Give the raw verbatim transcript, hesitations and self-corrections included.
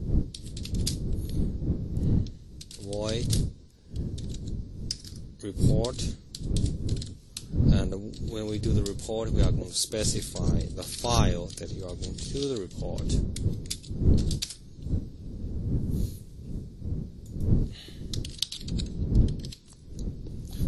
void report, and when we do the report, we are going to specify the file that you are going to do the report.